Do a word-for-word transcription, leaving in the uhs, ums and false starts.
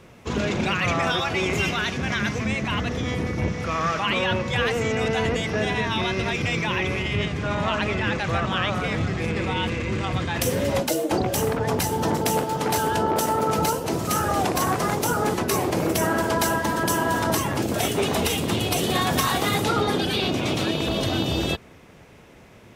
गाड़ी में हवा नहीं थी, गाड़ी में नाक में काबा की। भाई अब क्या सीन होता है देखते हैं। हवा तो भाई नहीं गाड़ी में, तो आगे जाकर बनवाएंगे उसके बाद हवा करेंगे।